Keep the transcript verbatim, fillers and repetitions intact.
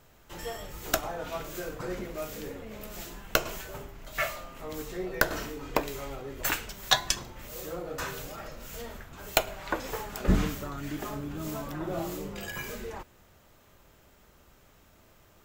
அவங்க chain type பண்ணிருக்காங்க அதே தான் எவ்வளவு கட்டுங்க அது தாண்டி கொஞ்சம்